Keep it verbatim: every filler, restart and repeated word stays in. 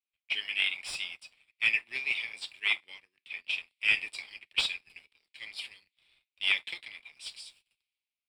germinating seeds, and it really has great water retention, and it's one hundred percent renewable. It comes from the uh, coconut husks.